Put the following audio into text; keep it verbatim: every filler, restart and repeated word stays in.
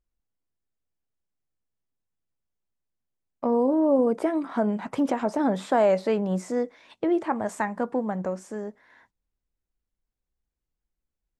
哦，这样很听起来好像很帅诶，所以你是因为他们三个部门都是